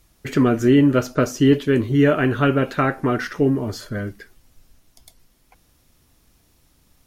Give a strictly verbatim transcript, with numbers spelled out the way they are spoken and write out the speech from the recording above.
Ich möchte mal sehen, was passiert, wenn hier ein halber Tag mal Strom ausfällt.